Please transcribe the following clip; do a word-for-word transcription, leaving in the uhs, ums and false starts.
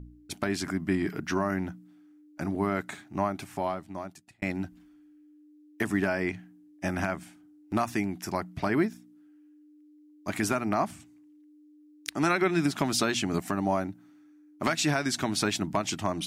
Just basically be a drone and work nine to five, nine to ten every day and have nothing to like play with? Like, is that enough? And then I got into this conversation with a friend of mine. I've actually had this conversation a bunch of times